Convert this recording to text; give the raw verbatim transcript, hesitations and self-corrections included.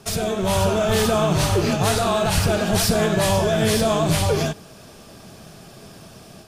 حسين وويله على رحت الحسين وويله